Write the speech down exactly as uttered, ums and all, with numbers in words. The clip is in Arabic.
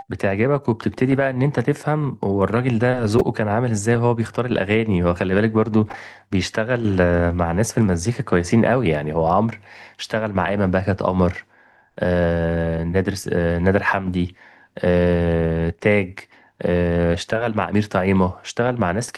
بتعجبك وبتبتدي بقى ان انت تفهم هو الراجل ده ذوقه كان عامل ازاي وهو بيختار الاغاني. هو خلي بالك برضو بيشتغل آه، مع ناس في المزيكا كويسين قوي. يعني هو عمرو اشتغل مع ايمن بهجت قمر، آه نادر س- آه نادر حمدي، آه تاج، آه اشتغل مع امير طعيمة، اشتغل مع ناس